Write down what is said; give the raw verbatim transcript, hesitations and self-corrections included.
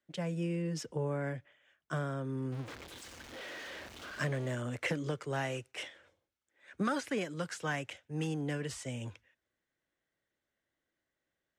I use, or um, I don't know, it could look like, mostly it looks like me noticing